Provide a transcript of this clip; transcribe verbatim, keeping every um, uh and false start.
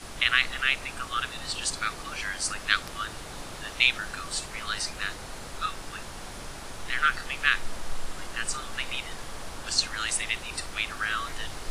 And I and I think a lot of it is just about closure. It's like that one, the neighbor ghost realizing that, oh, like, they're not coming back. Like, that's all they needed, was to realize they didn't need to wait around and